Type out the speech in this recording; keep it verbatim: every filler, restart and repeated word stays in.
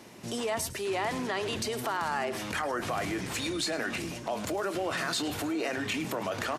E S P N ninety-two point five. Powered by Infuse Energy. Affordable, hassle-free energy from a company.